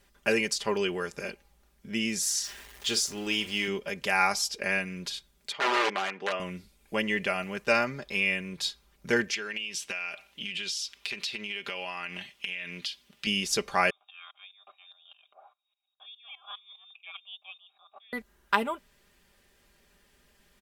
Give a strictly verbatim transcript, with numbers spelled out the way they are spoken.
I think it's totally worth it. These just leave you aghast and totally mind blown when you're done with them, and they're journeys that you just continue to go on and be surprised. I don't